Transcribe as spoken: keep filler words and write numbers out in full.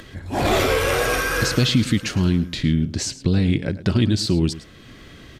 especially if you're trying to display a dinosaur's